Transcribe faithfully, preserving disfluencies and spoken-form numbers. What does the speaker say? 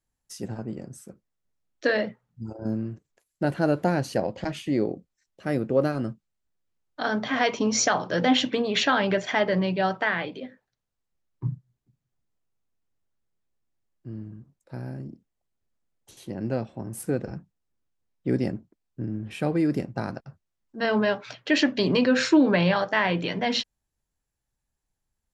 其他的颜色。对，嗯，那它的大小，它是有它有多大呢？嗯，它还挺小的，但是比你上一个猜的那个要大一点。嗯，它甜的黄色的，有点嗯稍微有点大的。没有没有，就是比那个树莓要大一点，但是